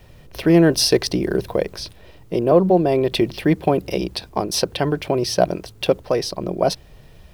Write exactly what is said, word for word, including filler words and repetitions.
three hundred sixty earthquakes. A notable magnitude three point eight on September twenty-seventh took place on the west